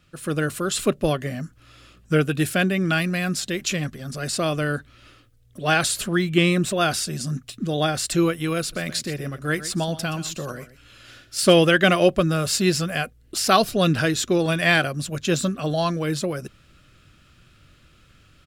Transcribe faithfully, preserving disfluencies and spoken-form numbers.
for their first football game. They're the defending nine-man state champions. I saw their last three games last season, the last two at U S Bank Stadium, a great small-town story. So they're going to open the season at Southland High School in Adams, which isn't a long ways away.